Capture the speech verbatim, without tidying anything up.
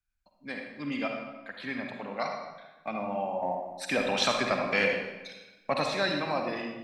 ね、海が、が綺麗なところが、あのー好きだとおっしゃってたので、私が今まで